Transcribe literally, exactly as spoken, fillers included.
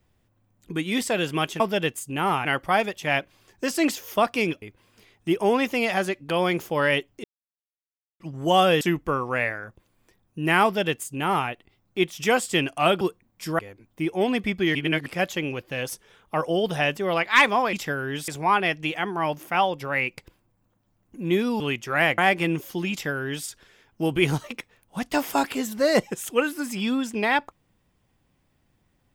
But you said as much, now that it's not. In our private chat, this thing's fucking... The only thing it has it going for it was super rare. Now that it's not, it's just an ugly dragon. The only people you're even catching with this are old heads who are like, I've always wanted the Emerald Feldrake. Newly dragon. Dragon fleeters will be like, what the fuck is this? What is this used nap?